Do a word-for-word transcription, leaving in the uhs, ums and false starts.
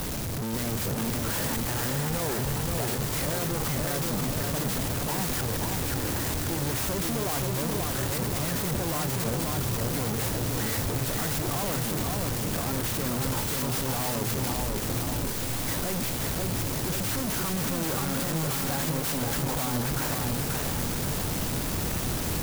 No, no, terrible comparison. Actually, actually, it was sociological, anthropological, it was archaeology to understand sociology. Like, like, it's a true commentary on endless fascination with crime.